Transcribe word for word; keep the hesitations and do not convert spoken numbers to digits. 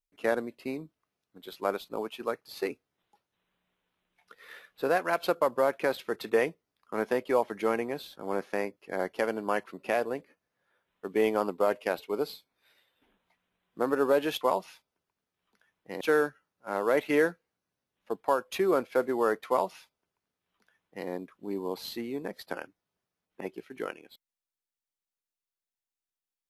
Academy team and just let us know what you'd like to see. So that wraps up our broadcast for today. I want to thank you all for joining us. I want to thank uh, Kevin and Mike from CADlink for being on the broadcast with us. Remember to register twelfth and register uh, right here for part two on February twelfth, and we will see you next time. Thank you for joining us.